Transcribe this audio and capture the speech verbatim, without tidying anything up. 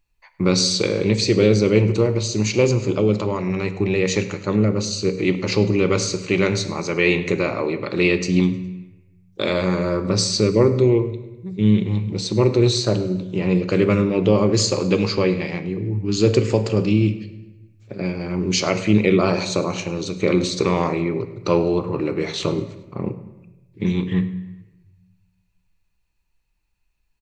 بس آه، نفسي يبقى ليا الزباين بتوعي، بس مش لازم في الاول طبعا ان انا يكون ليا شركه كامله، بس يبقى شغل بس فريلانس مع زباين كده، او يبقى ليا تيم. آه بس برضو م- م. بس برضو لسه ال- يعني غالبا الموضوع لسه قدامه شويه يعني، وبالذات الفتره دي. آه مش عارفين ايه اللي هيحصل عشان الذكاء الاصطناعي والتطور واللي بيحصل. م- م.